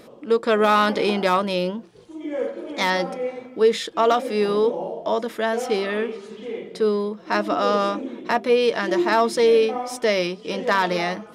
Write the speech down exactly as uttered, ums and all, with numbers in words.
look around in Liaoning and wish all of you, all the friends here, to have a happy and healthy stay in Dalian.